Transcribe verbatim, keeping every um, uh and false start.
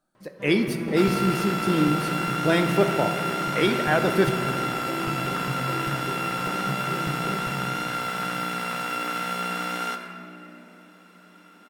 Eight A C C teams playing football. Eight out of the fifty.